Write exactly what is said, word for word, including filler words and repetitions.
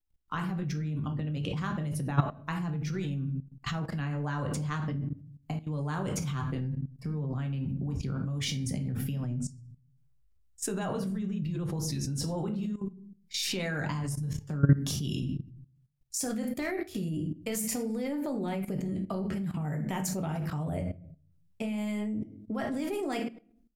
I have a dream, I'm going to make it happen. It's about, I have a dream, how can I allow it to happen? And you allow it to happen through aligning with your emotions and your feelings. So that was really beautiful, Susan. So what would you share as the third key? So the third key is to live a life with an open heart. That's what I call it. And what living like